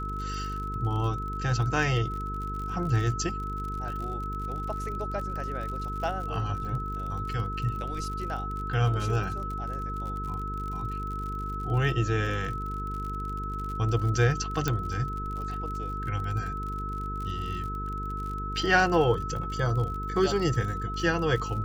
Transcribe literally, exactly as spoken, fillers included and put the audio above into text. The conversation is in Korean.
뭐 그냥 적당히 하면 되겠지? 아 뭐 너무 빡센 것까진 가지 말고 적당한 거. 아 그래? 어. 오케이 오케이. 너무 쉽지나. 그러면은 너무 안 해도 돼. 어. 어 오케이. 우리 이제 먼저 문제 첫 번째 문제. 어 첫 번째. 그러면은 이 피아노 있잖아 피아노 표준이 되는 그 피아노의 검